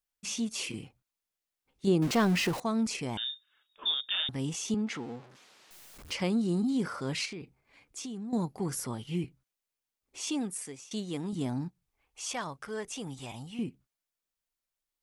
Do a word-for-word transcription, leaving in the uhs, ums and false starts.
西曲，引仗是荒犬，为新竹。沉吟亦何事？既莫顾所欲。幸此夕盈盈，笑歌尽颜愈。